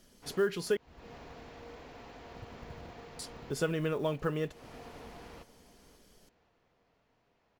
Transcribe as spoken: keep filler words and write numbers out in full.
Spiritual signals. The seventy minute long premiere.